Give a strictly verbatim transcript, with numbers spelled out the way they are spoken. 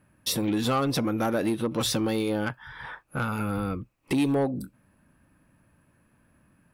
ng Luzon, samantala dito po sa may uh, uh, timog